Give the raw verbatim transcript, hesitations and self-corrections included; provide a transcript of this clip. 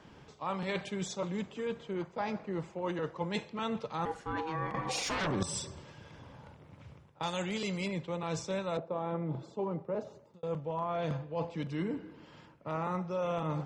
I'm here to salute you, to thank you for your commitment and for your service. And I really mean it when I say that I'm so impressed uh, by what you do. And uh,